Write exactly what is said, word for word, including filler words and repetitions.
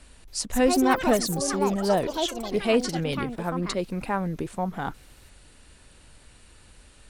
Supposing that person was Selina Loach, who hated Amelia for having taken Caranby from her.